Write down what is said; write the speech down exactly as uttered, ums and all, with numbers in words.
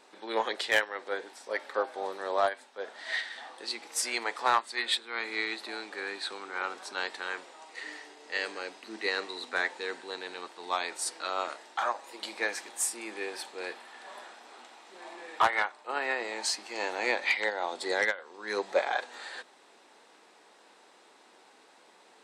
blue on camera, but it's like purple in real life. But as you can see, my clownfish is right here. He's doing good. He's swimming around. It's nighttime. And my blue damsel's back there blending in with the lights. Uh, I don't think you guys can see this, but I got, oh yeah, yes you can. I got hair allergy. I got it real bad.